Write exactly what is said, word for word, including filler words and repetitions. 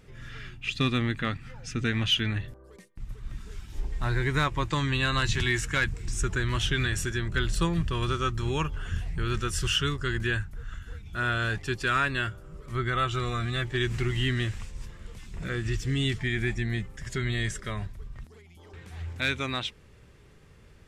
что там и как с этой машиной. А когда потом меня начали искать с этой машиной, с этим кольцом, то вот этот двор и вот эта сушилка, где э, тетя Аня выгораживала меня перед другими э, детьми, перед этими, кто меня искал. А это наш